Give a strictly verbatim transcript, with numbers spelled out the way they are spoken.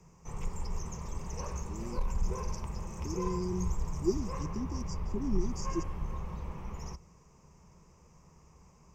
Um, yeah, I think that's pretty much just